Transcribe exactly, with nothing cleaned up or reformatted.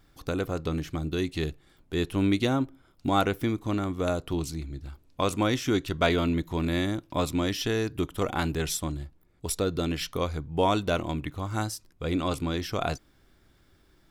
مختلف از دانشمندایی که بهتون میگم معرفی میکنم و توضیح میدم. آزمایشی که بیان میکنه آزمایش دکتر اندرسونه، استاد دانشگاه بال در آمریکا هست و این آزمایش رو از